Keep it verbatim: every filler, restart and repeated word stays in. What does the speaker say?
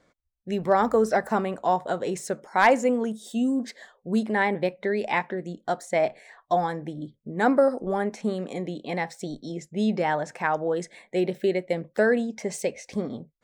The Broncos are coming off of a surprisingly huge week nine victory after the upset on the number one team in the N F C East, the Dallas Cowboys. They defeated them thirty to sixteen.